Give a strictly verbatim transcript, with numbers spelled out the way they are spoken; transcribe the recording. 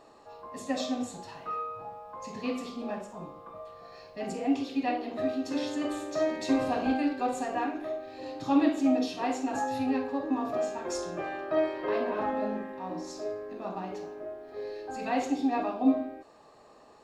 ist der schlimmste Teil. Sie dreht sich niemals um. Wenn sie endlich wieder an ihrem Küchentisch sitzt, die Tür verriegelt, Gott sei Dank, trommelt sie mit schweißnassen Fingerkuppen auf das Wachstuch. Einatmen, aus, immer weiter. Sie weiß nicht mehr warum.